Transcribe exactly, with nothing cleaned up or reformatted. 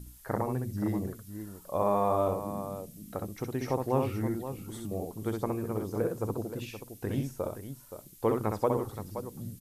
карманных денег, а, там что-то еще отложил, смог. Ну, то есть там, например, за, за полтысячи триста только на свадьбу